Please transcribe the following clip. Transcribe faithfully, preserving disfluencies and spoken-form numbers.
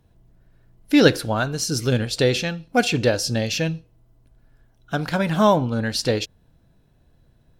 Felix one, this is Lunar Station. What's your destination? I'm coming home, Lunar Station.